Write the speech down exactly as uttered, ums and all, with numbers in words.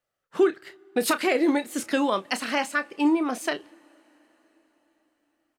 Hulk, men så kan jeg det mindste skrive om. Altså har jeg sagt inde i mig selv.